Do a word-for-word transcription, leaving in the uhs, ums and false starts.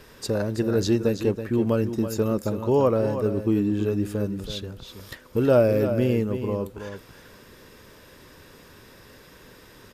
C'è anche della gente anche più malintenzionata ancora, eh, per cui bisogna difendersi. Quello è il meno proprio.